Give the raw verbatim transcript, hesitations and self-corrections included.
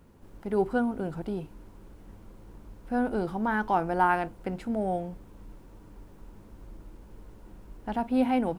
ไปดูเพื่อนคนอื่นเขาดิเพื่อนคนอื่นเขามาก่อนเวลากันเป็นชั่วโมงแล้วถ้าพี่ให้หนู